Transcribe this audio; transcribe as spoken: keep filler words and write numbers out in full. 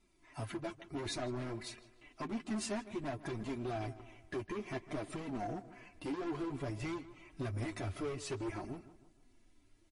Ở phía bắc New South Wales, ông biết chính xác khi nào cần dừng lại từ tiếng hạt cà phê nổ, chỉ lâu hơn vài giây là mẻ cà phê sẽ bị hỏng.